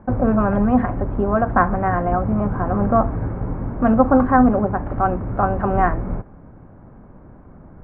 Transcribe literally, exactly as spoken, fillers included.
เออมันไม่หายสักทีว่ารักษามานานแล้วใช่ไหมคะแล้วมันก็มันก็ค่อนข้างเป็นอุปสรรคตอนตอนทำงาน